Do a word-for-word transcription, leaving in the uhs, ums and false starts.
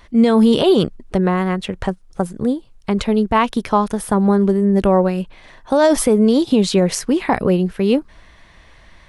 "No, he ain't," the man answered pleasantly, and turning back, he called to someone within the doorway. "Hello, Sydney, here's your sweetheart waiting for you."